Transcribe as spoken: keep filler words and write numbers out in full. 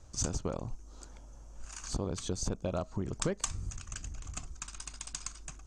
as well. So let's just set that up real quick.